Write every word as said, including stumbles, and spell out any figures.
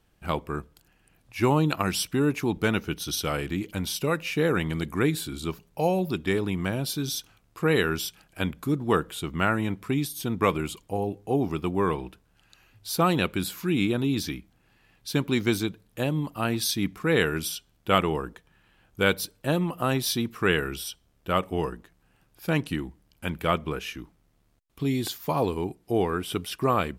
helper, join our Spiritual Benefit Society and start sharing in the graces of all the daily masses, prayers, and good works of Marian priests and brothers all over the world. Sign up is free and easy. Simply visit m i c prayers dot org. That's m i c prayers dot org. Thank you, and God bless you. Please follow or subscribe.